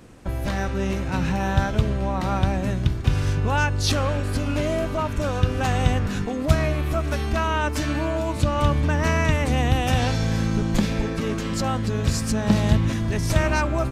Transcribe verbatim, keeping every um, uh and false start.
Family, I had a wife. I chose to live off the land, away from the gods and rules of man. The people didn't understand. They said I would